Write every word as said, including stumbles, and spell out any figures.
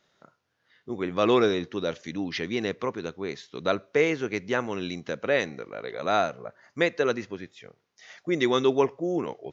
Dunque il valore del tuo dar fiducia viene proprio da questo, dal peso che diamo nell'intraprenderla, regalarla, metterla a disposizione. Quindi quando qualcuno, o